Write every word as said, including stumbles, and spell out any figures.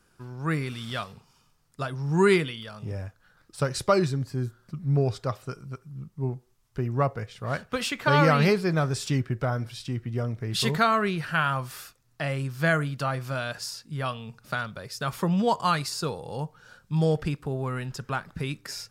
really young, like really young. Yeah. So expose them to more stuff that, that will be rubbish, right? But Shikari... young. Here's another stupid band for stupid young people. Shikari have a very diverse young fan base. Now, from what I saw, more people were into Black Peaks.